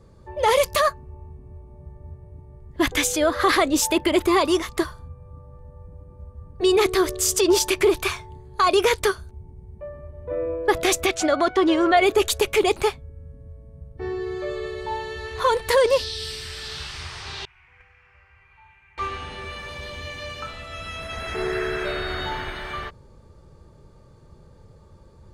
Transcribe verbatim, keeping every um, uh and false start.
ナルト、私を母にしてくれてありがとう。みなとを父にしてくれてありがとう。私たちのもとに生まれてきてくれて本当に。